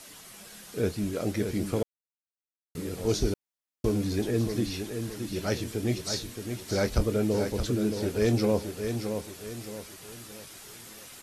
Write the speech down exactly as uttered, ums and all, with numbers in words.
die angeblichen Verwandten, die Russen, die sind endlich, die reichen für nichts. Vielleicht haben wir dann noch ein paar zusätzliche Ranger.